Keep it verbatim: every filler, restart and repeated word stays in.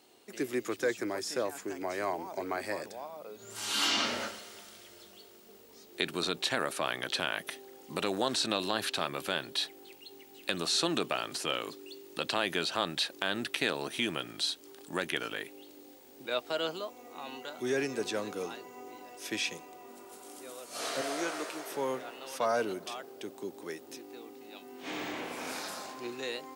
Actively protected myself with my arm on my head. It was a terrifying attack, but a once-in-a-lifetime event. In the Sundarbans, though, the tigers hunt and kill humans regularly. We are in the jungle, fishing, and we are looking for firewood to cook with.